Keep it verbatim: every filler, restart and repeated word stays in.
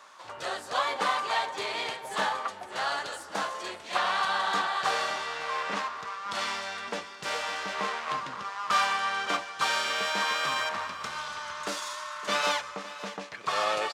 Дозволь наглядеться на расправ тебя.